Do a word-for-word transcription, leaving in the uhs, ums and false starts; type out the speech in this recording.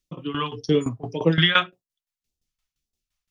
जो लोग थे उनको पकड़ लिया।